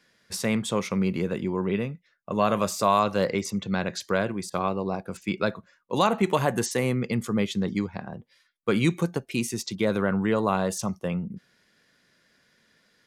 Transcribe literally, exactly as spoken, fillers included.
same social media that you were reading. A lot of us saw the asymptomatic spread. We saw the lack of feet. Like a lot of people had the same information that you had, but you put the pieces together and realized something.